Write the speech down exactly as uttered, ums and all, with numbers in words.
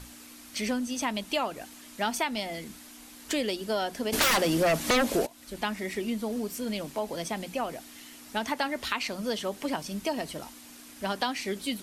直升机下面吊着，然后下面坠了一个特别大的一个包裹，就当时是运送物资的那种包裹在下面吊着，然后他当时爬绳子的时候不小心掉下去了，然后当时剧组